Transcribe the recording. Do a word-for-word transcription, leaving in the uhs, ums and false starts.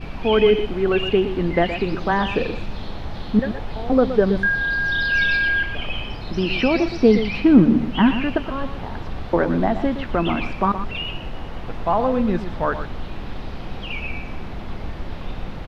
Recorded real estate investing classes. Not all of them. Be sure to stay tuned after the podcast for a message from our sponsor. The following is part